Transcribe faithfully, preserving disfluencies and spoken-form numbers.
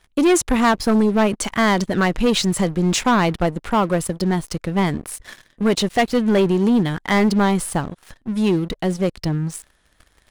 It is perhaps only right to add that my patience had been tried by the progress of domestic events, which affected Lady Lena and myself, viewed as victims.